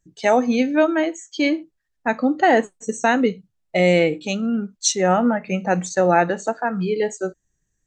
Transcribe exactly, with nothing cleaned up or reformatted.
que é horrível, mas que acontece, sabe? É, quem te ama, quem tá do seu lado é sua família, seus